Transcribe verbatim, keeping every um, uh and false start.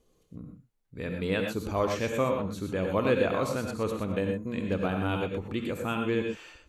Wer mehr zu Paul Scheffer und zu der Rolle der Auslandskorrespondenten in der Weimarer Republik erfahren will,